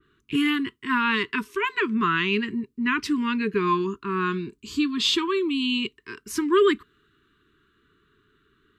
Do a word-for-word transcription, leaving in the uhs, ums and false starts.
And uh, a friend of mine, not too long ago, um, he was showing me some really